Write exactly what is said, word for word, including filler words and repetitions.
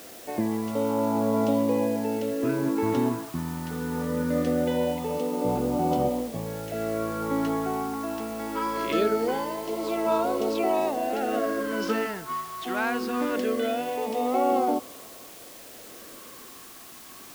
Tries hard to run.